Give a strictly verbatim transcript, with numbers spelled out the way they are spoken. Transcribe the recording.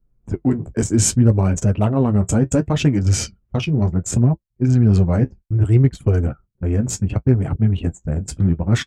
Und es ist wieder mal seit langer, langer Zeit, seit Fasching ist es, Fasching war das letzte Mal, ist es wieder soweit, eine Remix-Folge. Der Jens, ich habe hab nämlich jetzt, der Jens ein bisschen überrascht,